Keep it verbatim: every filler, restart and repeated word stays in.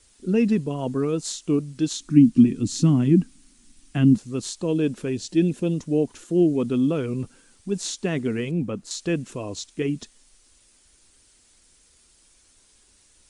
Lady Barbara stood discreetly aside, and the stolid-faced infant walked forward alone, with staggering but steadfast gait.